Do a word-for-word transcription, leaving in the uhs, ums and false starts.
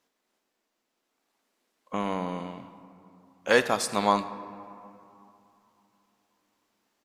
Iıı, evet aslında man